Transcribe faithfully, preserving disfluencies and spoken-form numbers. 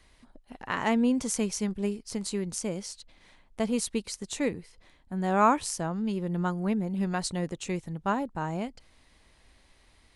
I mean to say simply, since you insist, that he speaks the truth, and there are some, even among women, who must know the truth and abide by it.